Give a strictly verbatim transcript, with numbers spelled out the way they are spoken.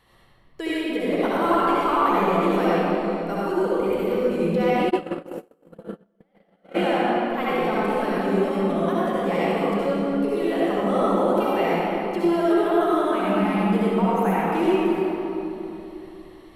Tuy để mà có cái khó mà giải như vậy và cuối cùng thì được hiện ra hai vợ chồng thì phải nhiều hơn nữa tỉnh dậy còn chưa kiểu như là còn mơ hồ các bạn chưa lúc đó mơ màng màng gia đình bao phạm chứ.